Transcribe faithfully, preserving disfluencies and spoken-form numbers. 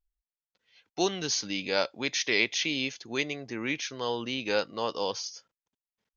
Bundesliga, which they achieved, winning the Regionalliga Nordost.